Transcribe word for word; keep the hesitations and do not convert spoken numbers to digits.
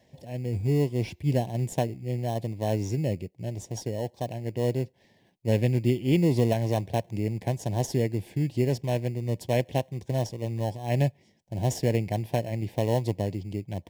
eine höhere Spieleranzahl in irgendeiner Art und Weise Sinn ergibt. Ne? Das hast du ja auch gerade angedeutet. Weil wenn du dir eh nur so langsam Platten geben kannst, dann hast du ja gefühlt jedes Mal, wenn du nur zwei Platten drin hast oder nur noch eine, dann hast du ja den Gunfight eigentlich verloren, sobald dich ein Gegner